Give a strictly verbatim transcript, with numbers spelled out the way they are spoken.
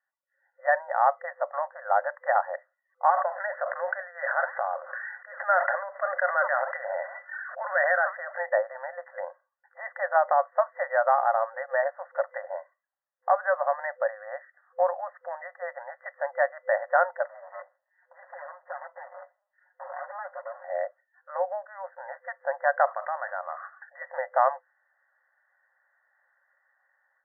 यानी आपके सपनों की लागत क्या है, आप अपने सपनों के लिए हर साल कितना धन उत्पन्न करना चाहते हैं और वह राशि अपनी डायरी में लिख लें जिसके साथ आप सबसे ज्यादा आरामदेह महसूस करते हैं। अब जब हमने परिवेश और उस पूंजी की एक निश्चित संख्या की पहचान कर ली है जिसे हम चाहते हैं, तो अगला कदम है लोगों की उस निश्चित संख्या का पता लगाना जिसमें काम